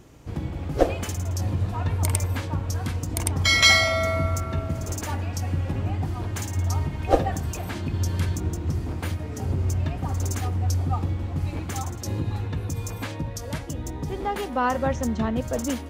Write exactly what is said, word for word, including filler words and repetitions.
हालांकि जिंदा के बार बार समझाने पर भी